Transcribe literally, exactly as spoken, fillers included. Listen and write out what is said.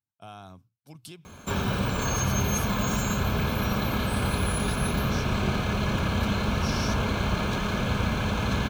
Ah, porque...